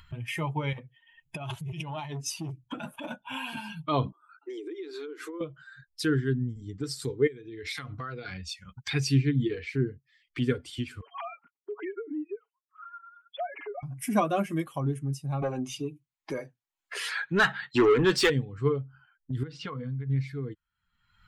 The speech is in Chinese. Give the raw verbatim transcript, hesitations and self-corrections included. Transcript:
社会的那种爱情。哦，你的意思是说，就是你的所谓的这个上班的爱情，它其实也是比较提纯化的，我可以这么理解吗？至少当时没考虑什么其他的问题。对，那有人就建议我说，你说校园跟这社会